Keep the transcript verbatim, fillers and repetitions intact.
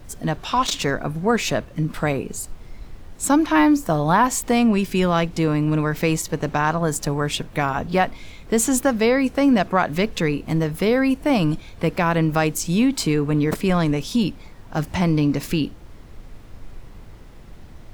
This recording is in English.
in a posture of worship and praise. Sometimes the last thing we feel like doing when we're faced with a battle is to worship God. Yet, this is the very thing that brought victory and the very thing that God invites you to when you're feeling the heat of pending defeat.